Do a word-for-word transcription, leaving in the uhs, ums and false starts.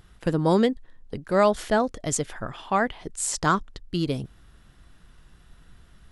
For the moment, the girl felt as if her heart had stopped beating.